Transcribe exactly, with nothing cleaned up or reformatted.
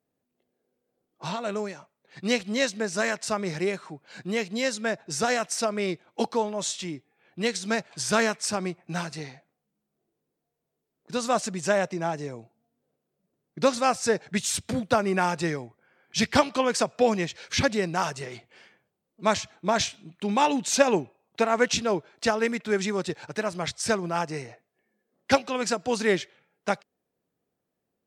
Halelúja. Nech nie sme zajatcami hriechu. Nech nie sme zajatcami okolností. Nech sme zajatcami nádeje. Kto z vás chce byť zajatý nádejou? Kto z vás chce byť spútaný nádejou? Že kamkoľvek sa pohneš, všade je nádej. Máš, máš tú malú celu, ktorá väčšinou ťa limituje v živote. A teraz máš celú nádeje. Kamkoľvek sa pozrieš, tak